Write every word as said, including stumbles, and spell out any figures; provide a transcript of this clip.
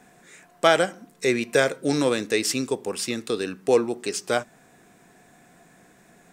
para evitar un noventa y cinco por ciento del polvo que está